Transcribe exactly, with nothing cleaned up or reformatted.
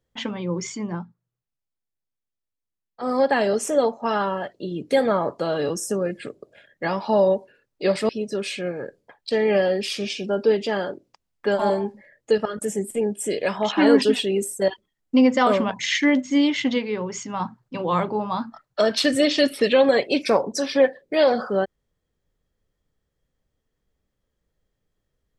什么游戏呢？嗯，我打游戏的话，以电脑的游戏为主，然后有时候就是真人实时的对战，跟哦，对方进行竞技，然后还有就这就是是一些，那个叫什么嗯，吃鸡是这个游戏吗？你玩过吗？呃，吃鸡是其中的一种，就是任何